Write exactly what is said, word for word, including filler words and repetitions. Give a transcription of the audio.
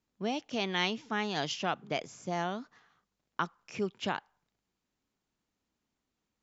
where can I find a shop that sell Accucheck